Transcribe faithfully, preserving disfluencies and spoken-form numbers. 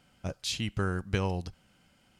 a cheaper build